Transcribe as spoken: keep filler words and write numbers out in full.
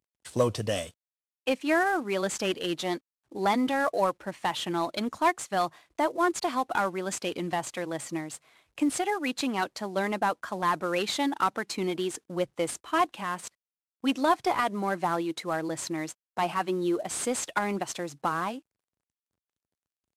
Flow today. If you're a real estate agent, lender, or professional in Clarksville that wants to help our real estate investor listeners, consider reaching out to learn about collaboration opportunities with this podcast. We'd love to add more value to our listeners by having you assist our investors buy,